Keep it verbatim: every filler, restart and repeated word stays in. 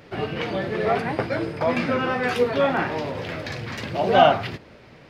Bóng